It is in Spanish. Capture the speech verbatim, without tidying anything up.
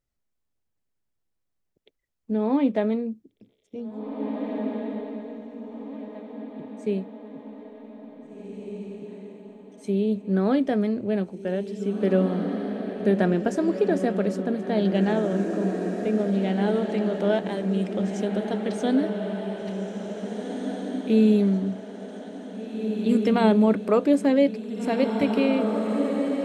No, y también, sí, sí, sí, no, y también, bueno, cucarachas sí, pero, pero también pasa mujer, o sea, por eso también está el ganado, es como, tengo mi ganado, tengo toda a mi disposición todas estas personas, y, y un tema de amor propio, saber, saberte que